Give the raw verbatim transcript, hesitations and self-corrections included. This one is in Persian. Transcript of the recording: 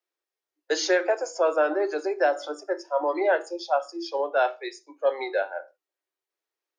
به شرکت سازنده اجازه دسترسی به تمامی عکس‌های شخصی شما در فیسبوک را می‌دهد.